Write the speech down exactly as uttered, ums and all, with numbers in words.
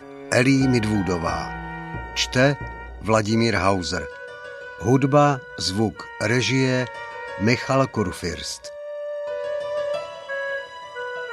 Ellie Midwoodová. Čte Vladimír Hauser. Hudba, zvuk, režie Michal Kurfürst.